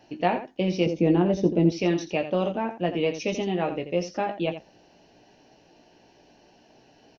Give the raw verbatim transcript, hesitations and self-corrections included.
finalitat és gestionar les subvencions que atorga la Direcció General de Pesca i